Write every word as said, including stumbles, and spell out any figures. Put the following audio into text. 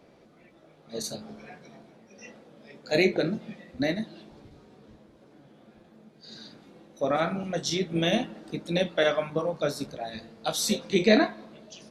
ऐसा करीब करना नहीं ना। कुरान मजीद में कितने पैगंबरों का जिक्र आया है? अब सी ठीक है ना।